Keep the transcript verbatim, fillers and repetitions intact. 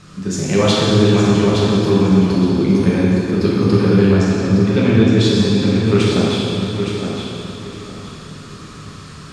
Então, assim, eu acho que cada vez mais eu acho que eu estou muito independente, eu estou, eu estou cada vez mais independente. E também das deixas também para os estados.